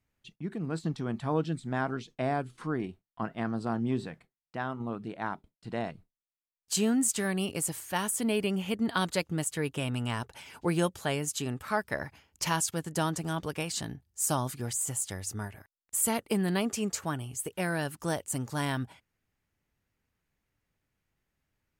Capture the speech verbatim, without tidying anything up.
You can listen to Intelligence Matters ad-free on Amazon Music. Download the app today. June's Journey is a fascinating hidden object mystery gaming app where you'll play as June Parker, tasked with a daunting obligation: solve your sister's murder. Set in the nineteen twenties, the era of glitz and glam,